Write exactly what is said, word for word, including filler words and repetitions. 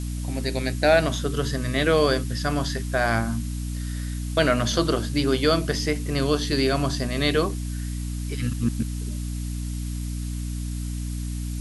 Como te comentaba, nosotros en enero empezamos esta... Bueno, nosotros, digo yo, empecé este negocio, digamos, en enero. En-